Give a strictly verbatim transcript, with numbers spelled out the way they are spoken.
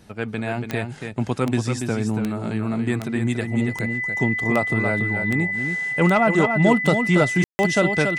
Potrebbe neanche, neanche, non potrebbe, non potrebbe esistere in un, in un ambiente dei media comunque, comunque controllato dagli uomini. È una radio, è una radio molto, molto attiva sui social, social perché,